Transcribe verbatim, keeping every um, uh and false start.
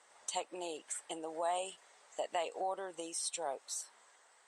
techniques in the way that they order these strokes.